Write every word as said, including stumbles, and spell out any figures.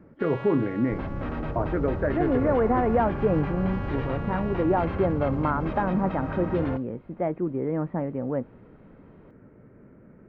这个范围内，啊，这个在。所以你认为他的要件已经符合贪污的要件了吗？当然，他讲柯建铭也是在助理任用上有点问题。